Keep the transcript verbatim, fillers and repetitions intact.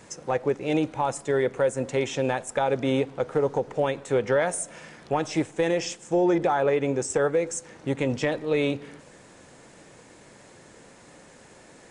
Like with any posterior presentation, that's got to be a critical point to address. Once you finish fully dilating the cervix, you can gently